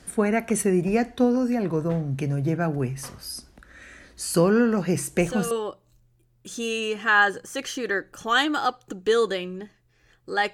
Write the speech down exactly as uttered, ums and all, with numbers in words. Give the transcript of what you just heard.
fuera que se diría todo de algodón que no lleva huesos. Solo los espejos... So he has six-shooter climb up the building like